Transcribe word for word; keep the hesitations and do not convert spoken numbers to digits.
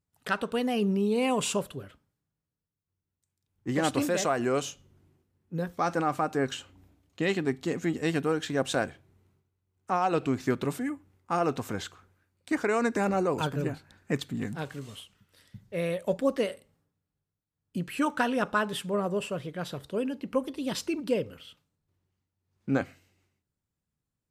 κάτω από ένα ενιαίο software. Για το να το θέσω Deck... αλλιώς, ναι. Πάτε να φάτε έξω και έχετε, και έχετε όρεξη για ψάρι. Άλλο του ηχθειοτροφείου, άλλο το φρέσκο. Και χρεώνεται αναλόγως. Έτσι πηγαίνει. Ακριβώς. Ε, οπότε η πιο καλή απάντηση που μπορώ να δώσω αρχικά σε αυτό είναι ότι πρόκειται για Steam Gamers. Ναι.